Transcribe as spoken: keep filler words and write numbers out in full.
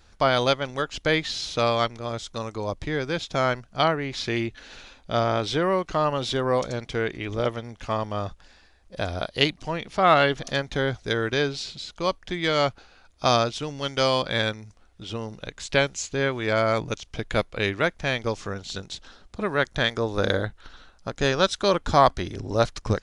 by eleven workspace, so I'm just going to go up here this time, rec uh, zero comma zero, enter, eleven comma eight point five, enter. There it is. Just go up to your uh, zoom window and zoom extents. There we are. Let's pick up a rectangle, for instance. Put a rectangle there. Okay, let's go to copy. Left click